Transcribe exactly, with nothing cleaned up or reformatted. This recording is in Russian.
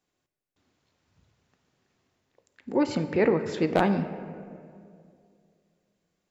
восемь первых свиданий